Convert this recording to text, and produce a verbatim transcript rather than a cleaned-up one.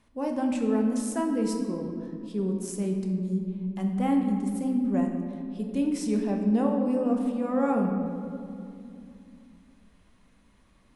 "Why don't you run a Sunday school?" he would say to me, and then in the same breath, "He thinks you have no will of your own."